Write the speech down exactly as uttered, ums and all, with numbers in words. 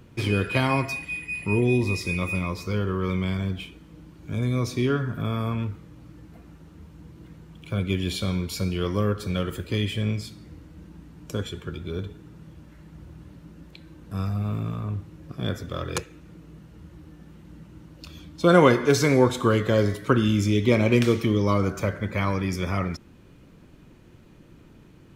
Your account, rules, I see nothing else there to really manage. Anything else here? Um, kind of gives you some, send your alerts and notifications. It's actually pretty good. Um, that's about it. So anyway, this thing works great, guys. It's pretty easy. Again, I didn't go through a lot of the technicalities of how to